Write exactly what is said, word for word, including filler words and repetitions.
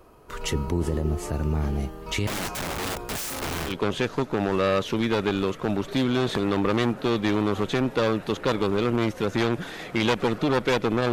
C'è buzele masarmane. El Consejo, como la subida de los combustibles, el nombramiento de unos ochenta altos cargos de la Administración y la apertura peatonal